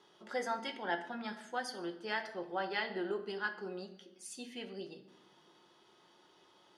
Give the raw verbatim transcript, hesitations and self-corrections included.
Présenté pour la première fois sur le Théâtre Royal de l'Opéra Comique, six février.